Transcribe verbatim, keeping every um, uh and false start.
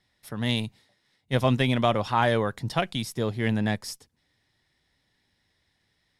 for me. If I'm thinking about Ohio or Kentucky still here in the next